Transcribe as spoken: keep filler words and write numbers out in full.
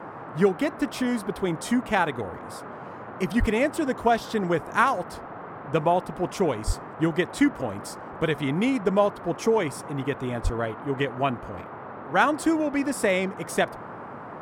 You'll get to choose between two categories. If you can answer the question without the multiple choice, you'll get two points. But if you need the multiple choice and you get the answer right, you'll get one point. Round two will be the same, except